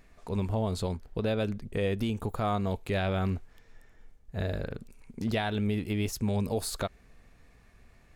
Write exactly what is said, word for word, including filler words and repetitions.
om de har en sån. Och det är väl eh, Dinko Khan och även eh, Hjelm i, i viss mån Oscar.